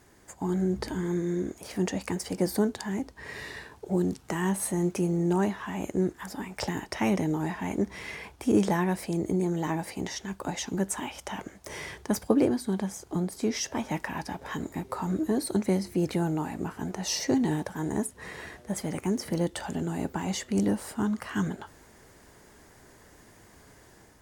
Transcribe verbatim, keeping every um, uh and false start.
Und ähm, ich wünsche euch ganz viel Gesundheit. Und das sind die Neuheiten, also ein kleiner Teil der Neuheiten, die die Lagerfeen in dem Lagerfeen-Schnack euch schon gezeigt haben. Das Problem ist nur, dass uns die Speicherkarte abhanden gekommen ist und wir das Video neu machen. Das Schöne daran ist, dass wir da ganz viele tolle neue Beispiele von Carmen